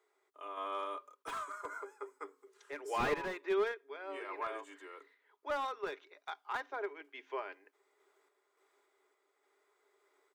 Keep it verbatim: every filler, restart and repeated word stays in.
Uh, and why so, did I do it? Well, yeah, you why know, did you do it? Well, look, I, I thought it would be fun.